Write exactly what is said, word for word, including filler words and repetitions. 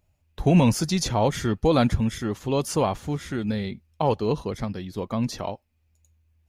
图蒙斯基桥是波兰城市弗罗茨瓦夫市内奥德河上的一座钢桥。